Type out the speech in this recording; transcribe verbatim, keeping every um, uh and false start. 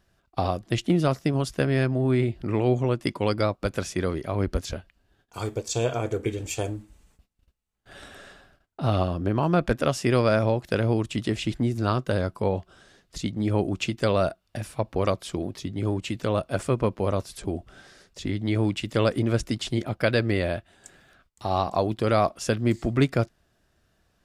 A dnešním vzácným hostem je můj dlouholetý kolega Petr Sírový. Ahoj Petře. Ahoj Petře a dobrý den všem. A my máme Petra Sírového, kterého určitě všichni znáte jako třídního učitele F A poradců, třídního učitele F P poradců, třídního učitele investiční akademie a autora sedmi publikací.